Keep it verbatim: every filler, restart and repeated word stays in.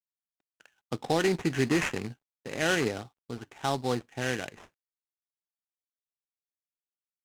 According to tradition, the area was a cowboy's paradise.